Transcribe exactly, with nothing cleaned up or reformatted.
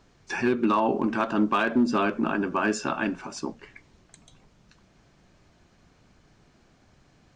hellblau und hat an beiden Seiten eine weiße Einfassung.